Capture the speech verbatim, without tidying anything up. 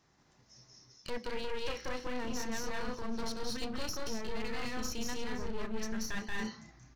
El proyecto fue financiado con fondos públicos y alberga oficinas del gobierno estatal.